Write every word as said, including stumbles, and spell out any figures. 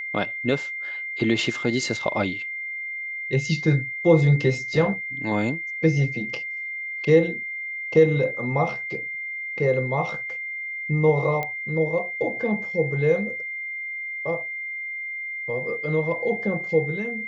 Ouais, neuf. Et le chiffre dix, ça sera aïe. Et si je te pose une question Ouais. spécifique, quelle, quelle marque, quelle marque n'aura n'aura aucun problème, ah, pardon, n'aura aucun problème